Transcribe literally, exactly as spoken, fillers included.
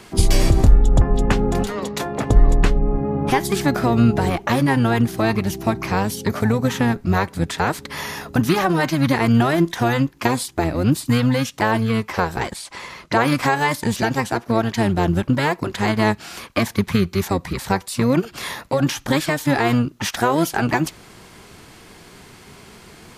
Herzlich willkommen bei einer neuen Folge des Podcasts Ökologische Marktwirtschaft. Und wir haben heute wieder einen neuen, tollen Gast bei uns, nämlich Daniel Kareis. Daniel Kareis ist Landtagsabgeordneter in Baden-Württemberg und Teil der F D P-D V P-Fraktion und Sprecher für einen Strauß an ganz